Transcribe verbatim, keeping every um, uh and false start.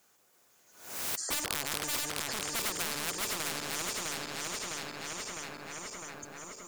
Some authors consider them